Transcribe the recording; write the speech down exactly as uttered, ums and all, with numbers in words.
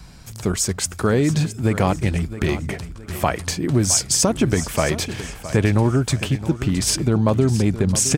fifth or sixth grade, they got in a big fight. It was such a big fight that in order to keep the peace, their mother made them sit